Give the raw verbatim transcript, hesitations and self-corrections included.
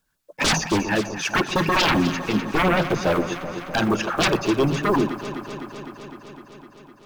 Paskey has scripted lines in four episodes and was credited in two.